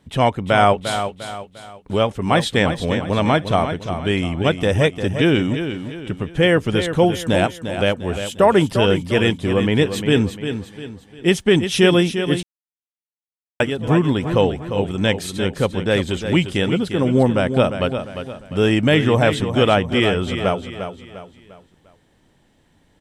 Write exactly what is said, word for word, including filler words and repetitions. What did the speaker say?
talk about, talk about, about well, from my well, standpoint, from my standpoint, one of my topics would be what the heck to do to prepare for this cold snap that we're starting to get into. I mean, it's been it's been chilly. It's brutally cold over the next uh, couple of days this weekend. Then it's going to warm back up, but the major will have some good ideas about